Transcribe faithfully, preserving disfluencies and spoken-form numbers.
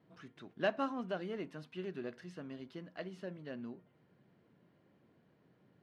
plus tôt. L'apparence d'Ariel est inspirée de l'actrice américaine Alyssa Milano,